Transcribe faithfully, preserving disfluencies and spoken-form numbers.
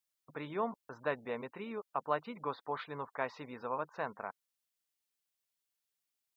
Прием, сдать биометрию, оплатить госпошлину в кассе визового центра.